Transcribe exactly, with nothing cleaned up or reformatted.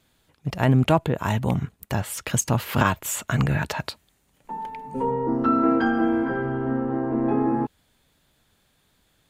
mit einem Doppelalbum, das Christoph Wratz angehört hat.